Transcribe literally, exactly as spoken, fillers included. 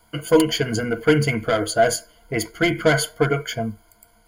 functions in the printing process is prepress production.